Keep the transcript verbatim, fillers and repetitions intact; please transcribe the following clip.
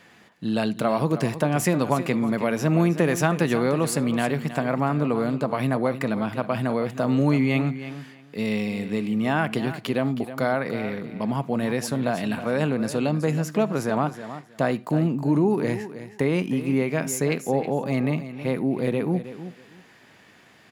La, el trabajo que ustedes están haciendo, Juan, que me parece muy interesante. Yo veo los seminarios que están armando, lo veo en la página web, que además la página web está muy bien eh, delineada. Aquellos que quieran buscar, eh, vamos a poner eso en, la, en las redes del Venezuelan Business Club, pero se llama Tycoon Guru, es T Y C O O N G U R U.